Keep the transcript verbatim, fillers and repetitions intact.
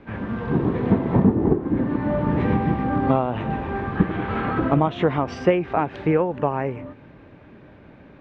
Uh, I'm not sure how safe I feel by